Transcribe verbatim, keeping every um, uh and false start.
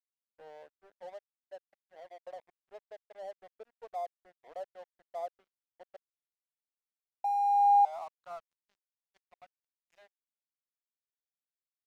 तो फिर ओवर जो है वो बड़ा खूबसूरत सेक्टर है जो बिल्कुल आपके घोड़ा चौक के साथ ही आपका